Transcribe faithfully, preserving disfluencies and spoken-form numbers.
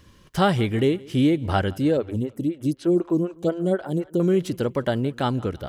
था हेगडे ही एक भारतीय अभिनेत्री जी चड करून कन्नड आनी तमीळ चित्रपटांनी काम करता.